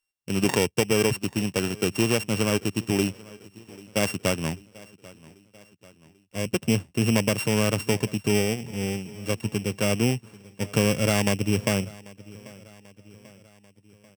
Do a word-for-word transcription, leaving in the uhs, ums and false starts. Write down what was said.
jednoducho top európsky tým, takže to je tiež jasné, že majú tie tituly. To asi tak, no. Ale pekne, tým, že má Barcelona raz toľko titulov za túto dekádu, okolo Real Madrid je fajn.